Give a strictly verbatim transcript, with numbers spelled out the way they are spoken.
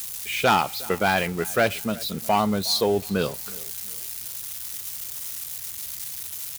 shops providing refreshments, and farmers sold milk.